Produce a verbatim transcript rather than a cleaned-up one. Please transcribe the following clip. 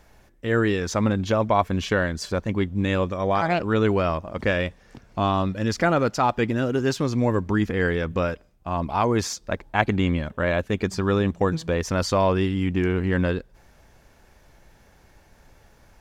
areas. I'm going to jump off insurance because I think we nailed a lot right. really well. Okay. Um, and it's kind of a topic, and this one's more of a brief area, but um, I always like academia, right? I think it's a really important space, and I saw that you do here in the